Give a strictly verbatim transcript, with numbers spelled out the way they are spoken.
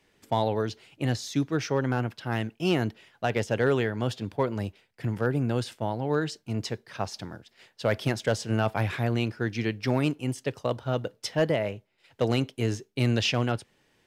followers in a super short amount of time. And like I said earlier, most importantly, converting those followers into customers. So I can't stress it enough. I highly encourage you to join Insta Club Hub today. The link is in the show notes.